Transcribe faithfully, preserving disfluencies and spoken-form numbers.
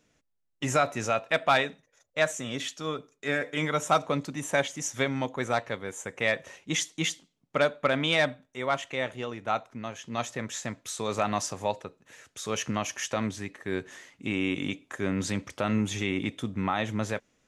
Exato, exato. Epá, é é assim, isto é, é engraçado quando tu disseste isso, veio-me uma coisa à cabeça, que é isto, isto para para mim é, eu acho que é a realidade que nós, nós temos sempre pessoas à nossa volta, pessoas que nós gostamos e que, e, e que nos importamos e, e tudo mais, mas é